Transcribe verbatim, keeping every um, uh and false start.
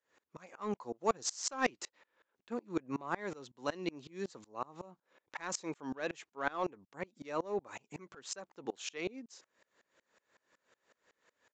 My uncle, what a sight! Don't you admire those blending hues of lava, passing from reddish brown to bright yellow by imperceptible shades?